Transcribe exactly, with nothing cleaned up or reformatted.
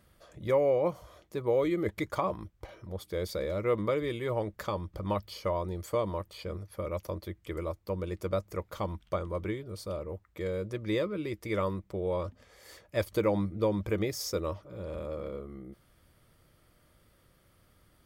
Ja, det var ju mycket kamp måste jag säga. Rönnberg ville ju ha en kampmatch sa han inför matchen för att han tycker väl att de är lite bättre att kampa än vad Brynäs är. Och eh, det blev väl lite grann på efter de, de premisserna. Eh,